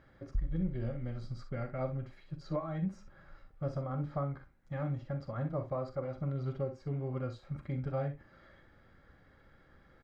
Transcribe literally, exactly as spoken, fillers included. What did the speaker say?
Jetzt gewinnen wir im Madison Square Garden mit vier zu eins, was am Anfang ja nicht ganz so einfach war. Es gab erstmal eine Situation, wo wir das fünf gegen drei